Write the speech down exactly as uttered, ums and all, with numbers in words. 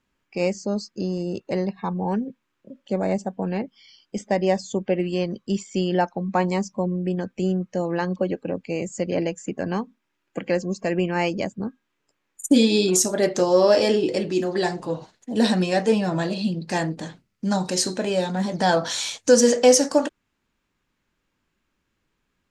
quesos y el jamón que vayas a poner, estaría súper bien. Y si lo acompañas con vino tinto o blanco, yo creo que sería el éxito, ¿no? Porque les gusta el vino a ellas, ¿no? Sí, sobre todo el, el vino blanco. Las amigas de mi mamá les encanta. No, qué súper idea me has dado. Entonces, eso es con